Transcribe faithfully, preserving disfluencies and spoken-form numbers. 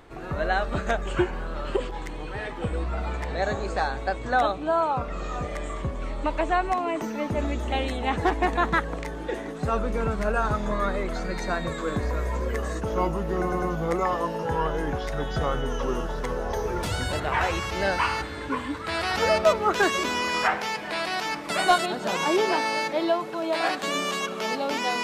Wala pa. Meron isa. Tatlo. Tatlo. Magkasama ko nga special with Karina. Sabi gano'n, hala ang mga ex nagsanib pwersa. Sabi gano'n, hala ang mga ex nagsanib pwersa. Nakait na. Ano naman? Bakit? Ayun na. Hello, Kuya. Hello daw.